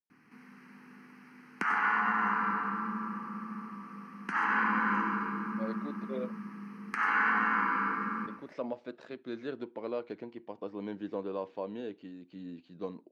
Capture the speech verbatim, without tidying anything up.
Bah, écoute, euh, écoute, ça m'a fait très plaisir de parler à quelqu'un qui partage la même vision de la famille et qui, qui, qui donne